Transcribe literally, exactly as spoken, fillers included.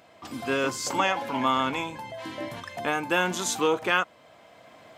this lamp for money, and then just look at